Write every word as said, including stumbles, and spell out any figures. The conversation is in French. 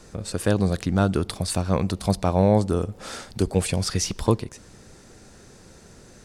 se faire dans un climat de, transparence, de, transparence, de, de confiance réciproque, et cetera.